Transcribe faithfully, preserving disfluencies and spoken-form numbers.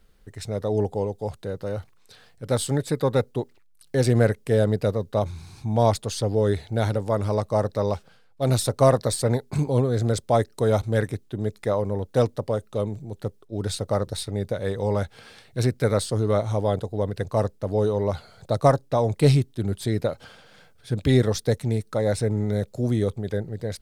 näitä ulkoilukohteita. Ja, ja tässä on nyt sitten otettu esimerkkejä, mitä tota maastossa voi nähdä vanhalla kartalla. Vanhassa kartassa niin on esimerkiksi paikkoja merkitty, mitkä on ollut telttapaikkoja, mutta uudessa kartassa niitä ei ole. Ja sitten tässä on hyvä havaintokuva, miten kartta voi olla, tai kartta on kehittynyt siitä, sen piirrostekniikka ja sen kuviot, miten, miten